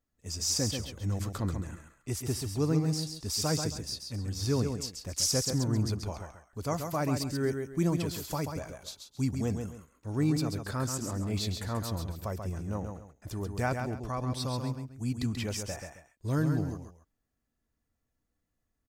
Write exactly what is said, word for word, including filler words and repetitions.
is essential in overcoming them. It's this willingness, decisiveness, and resilience that sets Marines apart. With our fighting spirit, we don't just fight battles, we win them. Marines are the constant our nation counts on to fight the unknown, and through adaptable problem solving, we do just that. Learn more